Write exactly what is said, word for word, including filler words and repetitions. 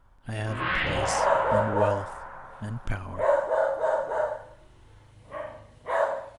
I have a place and wealth and power.